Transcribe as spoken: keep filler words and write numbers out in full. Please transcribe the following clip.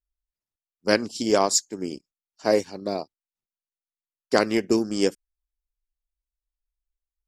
when he asked me, "Hi Hannah, can you do me a